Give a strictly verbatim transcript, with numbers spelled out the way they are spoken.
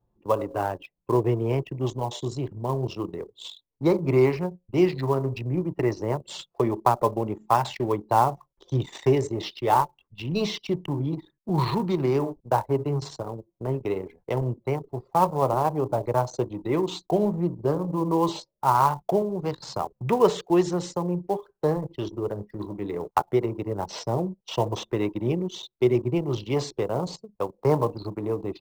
espiritualidade proveniente dos nossos irmãos judeus. E a Igreja, desde o ano de mil e trezentos, foi o Papa Bonifácio oitavo que fez este ato de instituir o jubileu da redenção na Igreja. É um tempo favorável da graça de Deus, convidando-nos à conversão. Duas coisas são importantes durante o jubileu. A peregrinação, somos peregrinos, peregrinos de esperança, é o tema do jubileu deste